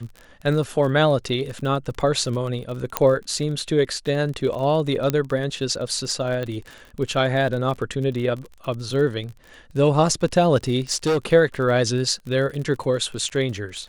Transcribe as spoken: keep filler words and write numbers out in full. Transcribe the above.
and the formality, if not the parsimony, of the court seems to extend to all the other branches of society which I had an opportunity of observing, though hospitality still characterizes their intercourse with strangers.